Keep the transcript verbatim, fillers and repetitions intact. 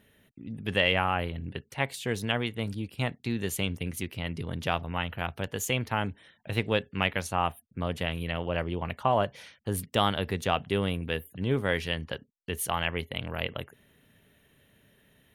with A I and with textures and everything, you can't do the same things you can do in Java Minecraft. But at the same time, I think what Microsoft, Mojang, you know, whatever you want to call it, has done a good job doing with the new version that it's on everything, right? Like